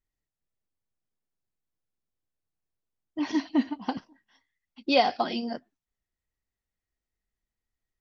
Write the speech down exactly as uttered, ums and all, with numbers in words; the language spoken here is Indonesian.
Iya, kalau inget.